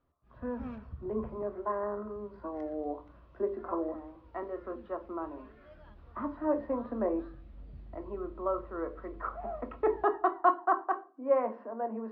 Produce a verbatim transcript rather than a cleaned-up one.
Linking of lands or political... Okay. And this was just money? That's how it seemed to me. And he would blow through it pretty quick. Yes, and then he was